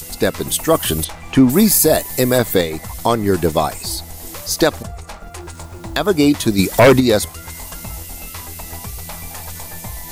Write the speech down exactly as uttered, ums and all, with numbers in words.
step instructions to reset M F A on your device. Step one. Navigate to the R D S